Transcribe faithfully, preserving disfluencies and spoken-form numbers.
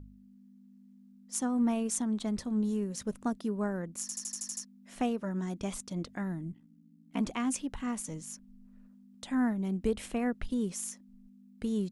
So may some gentle muse with lucky words favor my destined urn, and as he passes, turn and bid fair peace be